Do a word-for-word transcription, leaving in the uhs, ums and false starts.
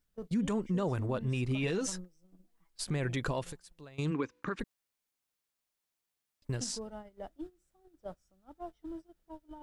You don't know in what need he is, Smerdikov explained with perfectness.